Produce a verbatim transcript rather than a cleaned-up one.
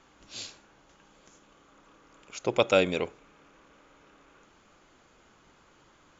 что по таймеру